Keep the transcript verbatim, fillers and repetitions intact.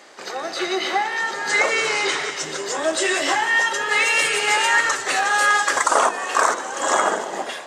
Won't you help me? Won't you help me?